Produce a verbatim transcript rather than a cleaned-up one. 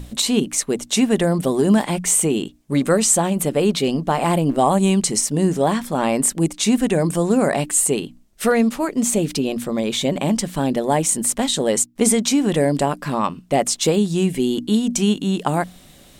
Cheeks with Juvederm Voluma X C. Reverse signs of aging by adding volume to smooth laugh lines with Juvederm Volure X C. For important safety information and to find a licensed specialist, visit Juvederm dot com. That's J U V E D E R